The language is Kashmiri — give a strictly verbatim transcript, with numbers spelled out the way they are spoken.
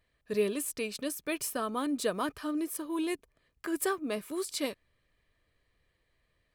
ریلہِ سٹیشنس پیٹھ سامان جمع تھاونٕچ سہوٗلیت کۭژاہ محفوظ چھےٚ؟